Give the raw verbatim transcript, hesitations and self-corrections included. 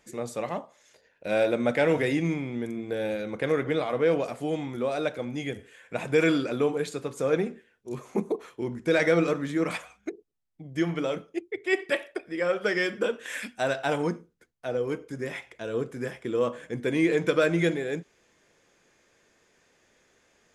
اسمها الصراحه. آه لما كانوا جايين من آه لما كانوا راكبين العربيه ووقفوهم، اللي هو قال لك اما نيجي، راح ديرل قال لهم قشطه طب ثواني و- وطلع جاب الار بي جي وراح اديهم بالار بي جي. دي جامده جدا. انا انا مت انا مت ضحك انا مت ضحك اللي هو انت نيجي، انت بقى نيجي